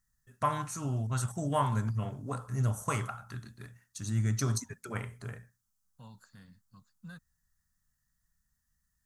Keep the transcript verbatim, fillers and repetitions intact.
帮助或是互望的那种问那种会吧，对对对，就是一个救济的队，对。OK OK，那